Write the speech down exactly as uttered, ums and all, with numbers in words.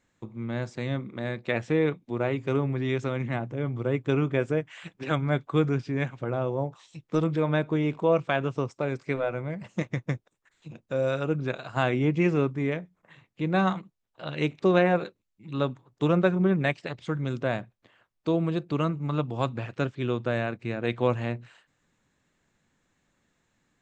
तो मैं सही में मैं कैसे बुराई करूं, मुझे ये समझ में आता है मैं बुराई करूं कैसे जब मैं खुद उस चीज में पड़ा हुआ हूँ। तो रुक जाओ, मैं कोई एक और फायदा सोचता हूँ इसके बारे में। अ, रुक जा, हाँ ये चीज होती है कि ना, अ, एक तो है यार, मतलब तुरंत अगर मुझे नेक्स्ट एपिसोड मिलता है तो मुझे तुरंत मतलब बहुत बेहतर फील होता है यार कि यार एक और है।